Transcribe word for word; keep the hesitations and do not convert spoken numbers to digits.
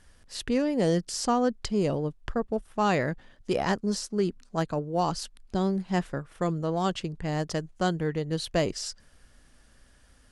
Spewing a solid tail of purple fire, the Atlas leaped like a wasp-stung heifer from the launching pads and thundered into space.